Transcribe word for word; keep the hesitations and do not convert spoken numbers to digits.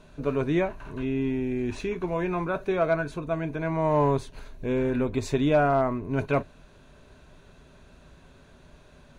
todos los días. Y sí, como bien nombraste, acá en el sur también tenemos eh, lo que sería nuestra